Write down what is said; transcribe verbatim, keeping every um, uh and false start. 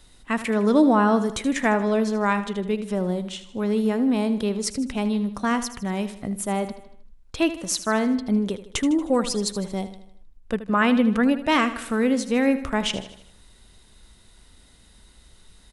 After a little while, the two travelers arrived at a big village, where the young man gave his companion a clasp knife and said, "Take this, friend, and get two horses with it. But mind and bring it back, for it is very precious."